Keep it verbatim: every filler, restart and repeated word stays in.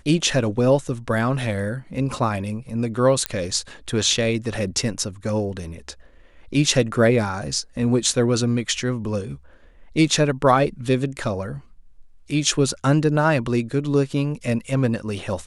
Each had a wealth of brown hair, inclining, in the girl's case, to a shade that had tints of gold in it. Each had gray eyes, in which there was a mixture of blue. Each had a bright, vivid color. Each was undeniably good-looking and eminently healthy.